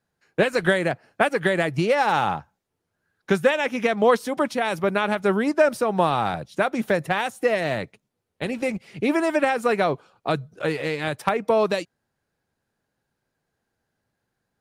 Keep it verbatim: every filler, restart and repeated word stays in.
That's a great, that's a great idea. Because then I could get more super chats, but not have to read them so much. That'd be fantastic. Anything, even if it has like a, a, a, a typo that